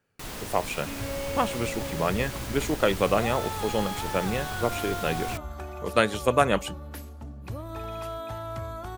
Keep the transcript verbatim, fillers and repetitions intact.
Zawsze. Masz wyszukiwanie, wyszukaj zadania utworzone przeze mnie, zawsze je znajdziesz. Bo znajdziesz zadania, przy